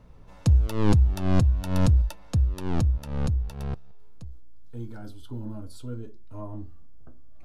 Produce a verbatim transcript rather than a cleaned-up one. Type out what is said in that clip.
Hey guys, what's going on? It's Swivit. Um,